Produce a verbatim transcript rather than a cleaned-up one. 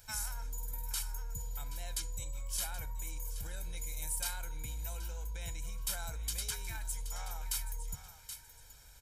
I'm everything you try to be. Real nigga inside of me. No little bandit, he proud of me. I got you, uh,